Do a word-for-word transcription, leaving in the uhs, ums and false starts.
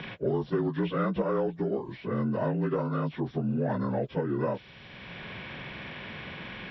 or if they were just anti-outdoors, and I only got an answer from one, and I'll tell you that.